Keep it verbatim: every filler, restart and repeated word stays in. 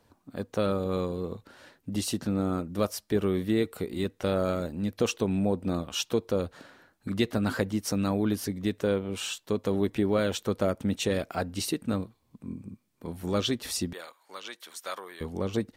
Это действительно двадцать первый век, и это не то, что модно, что-то где-то находиться на улице, где-то что-то выпивая, что-то отмечая, а действительно вложить в себя, вложить в здоровье, вложить